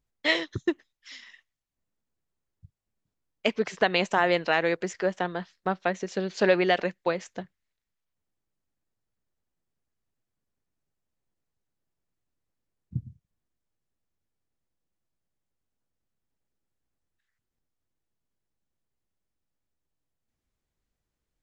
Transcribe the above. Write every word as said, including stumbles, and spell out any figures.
Es porque también estaba bien raro. Yo pensé que iba a estar más, más fácil. Solo, solo vi la respuesta.